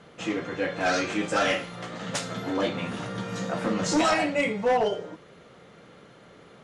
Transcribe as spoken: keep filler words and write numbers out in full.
Shoot a projectile, he shoots at it. Lightning. Uh, from the sky. Lightning bolt!